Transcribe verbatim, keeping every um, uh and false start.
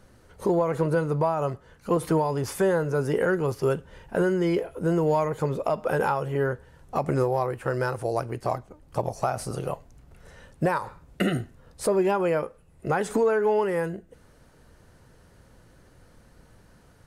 Cool water comes in at the bottom, goes through all these fins as the air goes through it, and then the then the water comes up and out here, up into the water return manifold like we talked a couple classes ago. Now, so we got we have nice cool air going in.